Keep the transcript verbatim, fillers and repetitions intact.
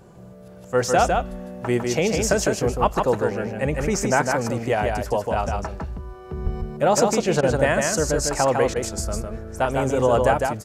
First up, we've changed the sensor to an optical version and increased the maximum D P I to twelve thousand. It also features an advanced surface calibration system, so that means it'll adapt to